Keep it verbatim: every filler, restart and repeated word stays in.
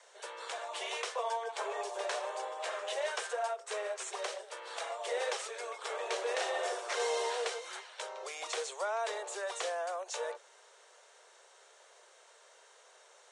Keep on moving, can't stop dancing, get to grooving. We just ride into town, check